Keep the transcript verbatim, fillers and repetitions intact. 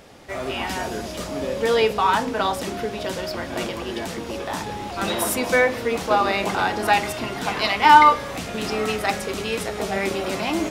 and really bond, but also improve each other's work by giving each other feedback. Um, it's super free-flowing. Uh, designers can come in and out. We do these activities at the very beginning.